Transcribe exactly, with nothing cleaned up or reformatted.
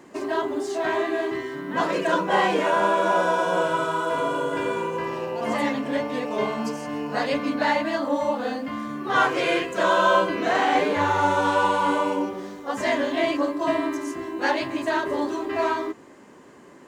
Dat moet schuilen, mag ik dan bij jou? Als er een clubje komt waar ik niet bij wil horen, mag ik dan bij jou? Als er een regel komt waar ik niet aan voldoen kan,